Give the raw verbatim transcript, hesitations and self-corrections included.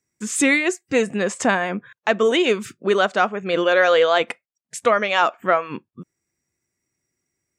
serious business time. I believe we left off with me literally, like, storming out from